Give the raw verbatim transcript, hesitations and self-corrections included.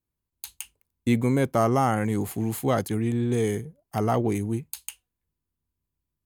Igun mẹ́ta láàrin òfurufú àti orílẹ̀ aláwọ̀ ewé.